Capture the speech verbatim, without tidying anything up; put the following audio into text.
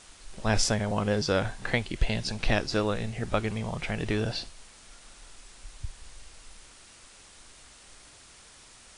Last thing I want is uh, Cranky Pants and Catzilla in here bugging me while I'm trying to do this.